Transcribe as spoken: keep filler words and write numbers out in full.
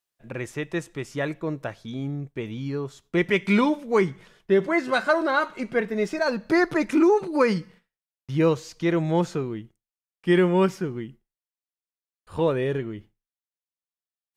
Receta especial con tajín, pedidos. Pepe Club, güey. Te puedes bajar una app y pertenecer al Pepe Club, güey. Dios, qué hermoso, güey. Qué hermoso, güey. Joder, güey.